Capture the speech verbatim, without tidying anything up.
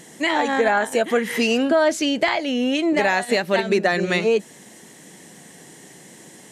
Ay, gracias, por fin. Cosita linda. Gracias por invitarme.